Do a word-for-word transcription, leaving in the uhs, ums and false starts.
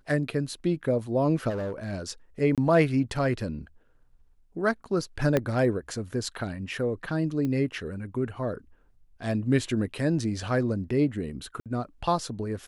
and can speak of Longfellow as a mighty Titan. Reckless panegyrics of this kind show a kindly nature and a good heart, and Mister Mackenzie's Highland Daydreams could not possibly have